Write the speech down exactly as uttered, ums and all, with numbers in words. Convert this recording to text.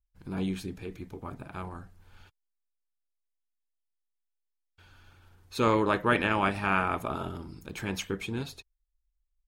And I usually pay people by the hour. So like right now I have um, a transcriptionist